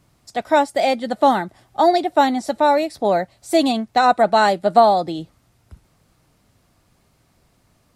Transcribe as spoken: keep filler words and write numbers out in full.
across the edge of the farm, only to find a Safari Explorer singing the opera by Vivaldi.